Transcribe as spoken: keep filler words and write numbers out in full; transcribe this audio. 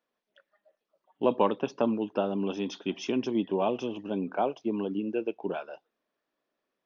La porta està envoltada amb les inscripcions habituals als brancals i amb la llinda decorada.